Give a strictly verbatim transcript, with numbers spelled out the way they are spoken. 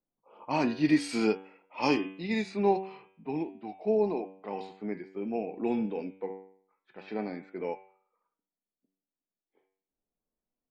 あ、イギリス。はい。イギリスの、ど、どこのがおすすめです？もう、ロンドンとしか知らないんですけど。